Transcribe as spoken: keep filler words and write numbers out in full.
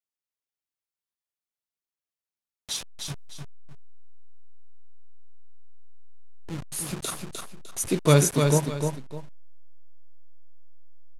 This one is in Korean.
스티커야 스티커?